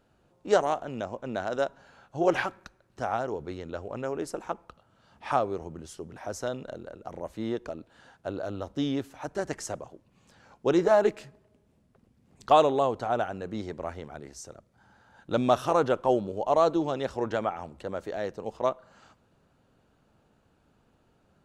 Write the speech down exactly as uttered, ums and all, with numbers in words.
يرى أنه أن هذا هو الحق، تعال وبين له أنه ليس الحق، حاوره بالأسلوب الحسن الرفيق اللطيف حتى تكسبه. ولذلك قال الله تعالى عن نبيه إبراهيم عليه السلام لما خرج قومه أرادوه أن يخرج معهم كما في آية أخرى